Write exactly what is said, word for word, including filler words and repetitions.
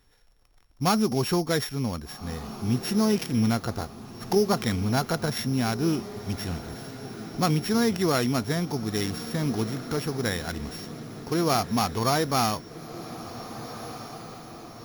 まずご紹介するのはですね、道の駅宗像、福岡県宗像市にある道の駅です。まあ、道の駅は今全国でせんごじゅっかしょぐらいあります。これはまあドライバー